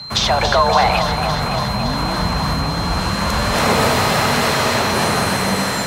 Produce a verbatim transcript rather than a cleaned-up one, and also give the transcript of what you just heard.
Show to go away.